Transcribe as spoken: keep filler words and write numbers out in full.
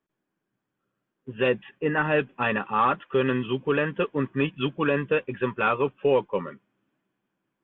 Selbst innerhalb einer Art können sukkulente und nicht sukkulente Exemplare vorkommen.